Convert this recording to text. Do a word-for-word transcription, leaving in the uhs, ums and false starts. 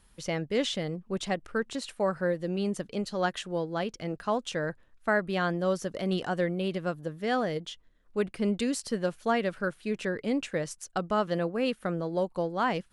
ambition, which had purchased for her the means of intellectual light and culture far beyond those of any other native of the village, would conduce to the flight of her future interests above and away from the local life